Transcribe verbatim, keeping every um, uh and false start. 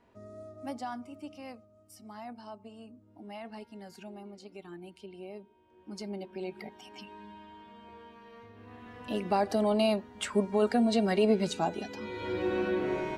मैं जानती थी कि समायर भाभी उमैर भाई की नजरों में मुझे गिराने के लिए मुझे मैनिपुलेट करती थी। एक बार तो उन्होंने झूठ बोलकर मुझे मरी भी भिजवा दिया था।